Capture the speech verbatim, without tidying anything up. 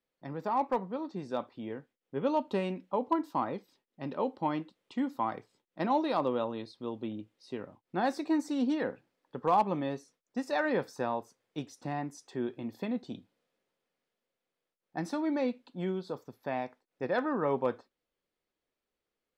And with our probabilities up here, we will obtain zero point five and zero point two five, and all the other values will be zero. Now, as you can see here, the problem is this area of cells extends to infinity. And so we make use of the fact that every robot